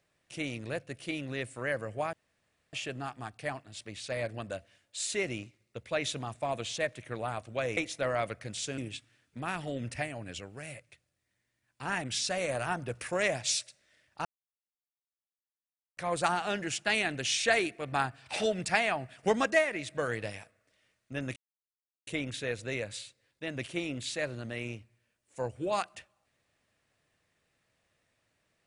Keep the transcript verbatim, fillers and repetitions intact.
king. Let the king live forever. Why should not my countenance be sad when the city, the place of my father's sepulchre, lieth waste, gates thereof are consumed? My hometown is a wreck. I'm sad. I'm depressed. Because I understand the shape of my hometown, where my daddy's buried at. And then the king says this. Then the king said unto me, for what